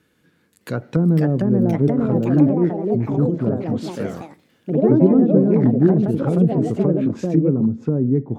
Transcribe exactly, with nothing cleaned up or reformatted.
קטן עליו לנווט חללית מחוץ לאטמוספירה. בגלל שהיה מודיע שאחד השותפיו של סטיב על המצע יהיה כוכב